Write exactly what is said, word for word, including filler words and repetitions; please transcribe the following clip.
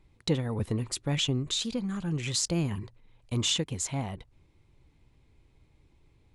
at her with an expression she did not understand and shook his head.